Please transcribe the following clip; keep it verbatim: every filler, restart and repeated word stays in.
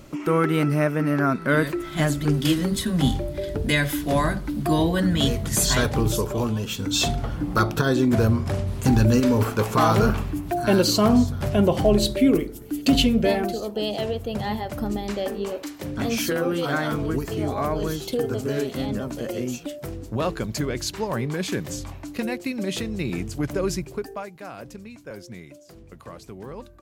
Authority in heaven and on earth has been given to me. Therefore, go and make disciples of all nations, baptizing them in the name of the Father, and the Son, and the Holy Spirit, teaching them to obey everything I have commanded you. And surely I am with you always to the very end of the age. Welcome to Exploring Missions, connecting mission needs with those equipped by God to meet those needs across the world